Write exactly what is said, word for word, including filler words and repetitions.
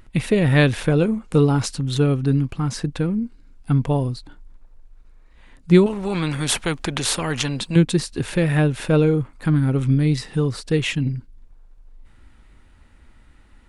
A fair-haired fellow, the last observed in a placid tone, and paused. The old woman who spoke to the sergeant noticed a fair-haired fellow coming out of Maze Hill Station.